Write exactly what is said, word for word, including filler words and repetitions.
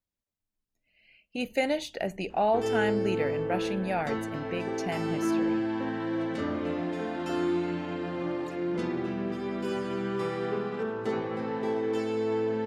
He finished as the all-time leader in rushing yards in Big Ten history.